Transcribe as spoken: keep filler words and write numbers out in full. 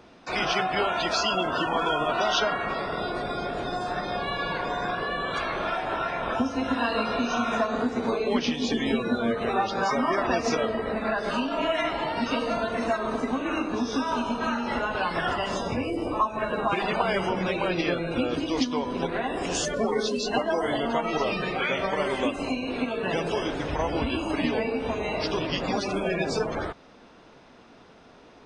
И чемпионки в синем кимоно Наташа. Очень серьезная, конечно, соперница. Принимая во внимание э, то, что вот, скорость, с которой Накамура, как правило, готовит и проводит прием, что единственный рецепт